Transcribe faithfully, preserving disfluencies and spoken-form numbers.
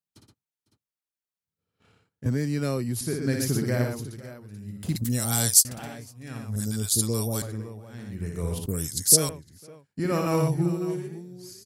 And then, you know, you sit next to the guy, and you keep your eyes, you know, and then it's the little white girl that goes crazy. So, you don't know who it is.